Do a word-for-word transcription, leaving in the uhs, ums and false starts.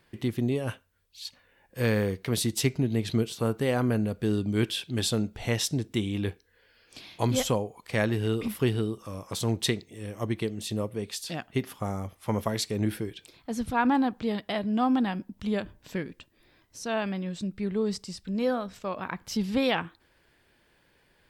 definerer øh, kan man sige, tilknytningsmønstret, det er, at man er blevet mødt med sådan passende dele, omsorg, ja. kærlighed og frihed og, og sådan nogle ting øh, op igennem sin opvækst, ja. helt fra, fra man faktisk er nyfødt. Altså fra man er, bliver, at når man er, bliver født, så er man jo sådan biologisk disponeret for at aktivere